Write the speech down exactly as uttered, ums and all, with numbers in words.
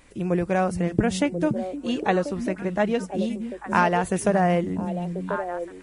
involucrados en el proyecto y a los subsecretarios y a la asesora del